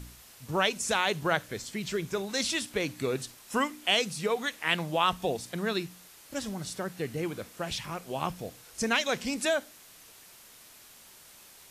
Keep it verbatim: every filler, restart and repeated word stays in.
Bright Side breakfast featuring delicious baked goods, fruit, eggs, yogurt, and waffles. And really, who doesn't want to start their day with a fresh hot waffle? Tonight, La Quinta,